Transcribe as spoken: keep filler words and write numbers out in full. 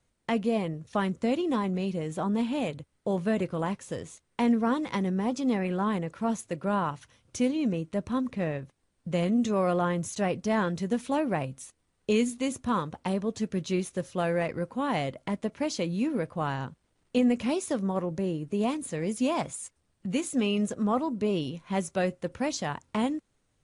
Again, find thirty-nine meters on the head, or vertical axis, and run an imaginary line across the graph till you meet the pump curve. Then draw a line straight down to the flow rates. Is this pump able to produce the flow rate required at the pressure you require? In the case of Model B, the answer is yes. This means Model B has both the pressure and